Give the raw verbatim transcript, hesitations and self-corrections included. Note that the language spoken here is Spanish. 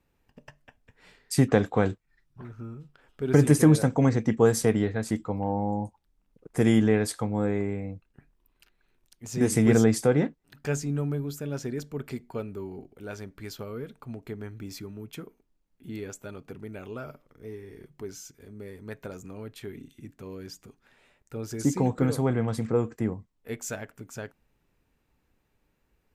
Sí, tal cual. Ujú. Pero Pero sí, en entonces te gustan general. como ese tipo de series, así como thrillers, como de, de Sí, seguir la pues historia. casi no me gustan las series porque cuando las empiezo a ver, como que me envicio mucho y hasta no terminarla, eh, pues eh, me, me trasnocho y, y todo esto. Entonces, Sí, sí, como que uno se pero vuelve más improductivo. exacto, exacto.